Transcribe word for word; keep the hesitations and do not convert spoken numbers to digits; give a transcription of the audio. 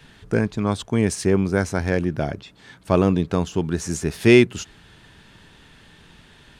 É importante nós conhecermos essa realidade. Falando então sobre esses efeitos,